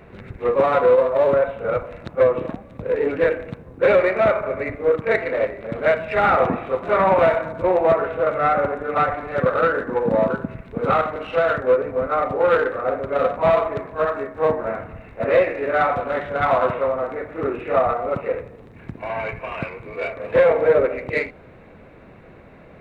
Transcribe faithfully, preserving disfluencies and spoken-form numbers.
bravado and all that stuff, because uh, it'll just build him up when people are picking at him, and that's childish. So put all that Goldwater stuff out of it, you're like you never heard of Goldwater. We're not concerned with him. We're not worried about him. We've got a positive, affirmative program. And edit it out the next hour or so when I get through the shot and look at it. All right, fine. We'll do that. And tell Bill if you can't